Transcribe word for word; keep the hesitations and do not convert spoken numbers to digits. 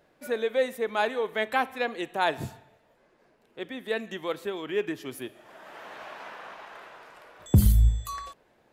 Il s'est levé, il s'est marié au vingt-quatrième étage. Et puis ils viennent divorcer au rez-de-chaussée.